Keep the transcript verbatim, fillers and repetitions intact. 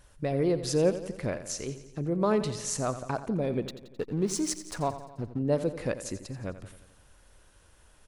Mary observed the curtsy, and reminded herself at the moment that Missus Todd had never curtsied to her before.